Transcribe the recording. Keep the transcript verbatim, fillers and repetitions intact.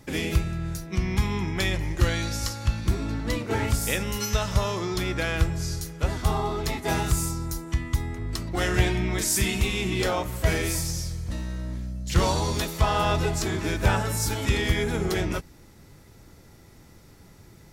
Mm, in grace, mm, in grace, in the holy dance, the holy dance, wherein we see your face. Draw me, Father, to the dance with you in the